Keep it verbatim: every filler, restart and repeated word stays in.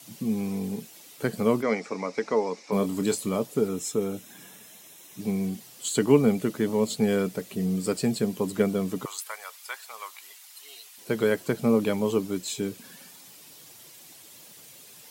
technologią, informatyką od ponad dwudziestu lat z szczególnym tylko i wyłącznie takim zacięciem pod względem wykorzystania technologii i tego, jak technologia może być